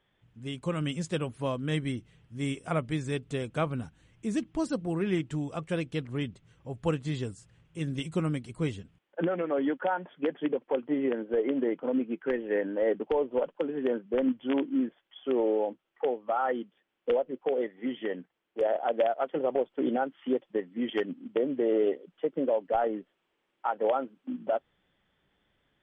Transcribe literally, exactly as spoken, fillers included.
the economy instead of uh, maybe the R B Z uh, governor. Is it possible really to actually get rid of politicians in the economic equation? No, no, no. You can't get rid of politicians uh, in the economic equation uh, because what politicians then do is to provide uh, what we call a vision. They are, they are actually supposed to enunciate the vision. Then the technical guys are the ones that